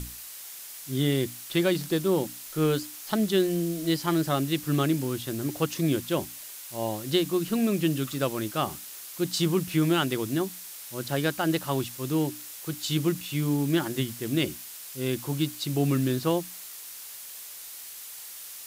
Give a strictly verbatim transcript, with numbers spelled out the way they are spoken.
예, 제가 있을 때도 그 삼전에 사는 사람들이 불만이 무엇이었냐면 고충이었죠. 어, 이제 그 혁명전적지다 보니까 그 집을 비우면 안 되거든요. 어, 자기가 딴 데 가고 싶어도 그 집을 비우면 안 되기 때문에 예, 거기 집 머물면서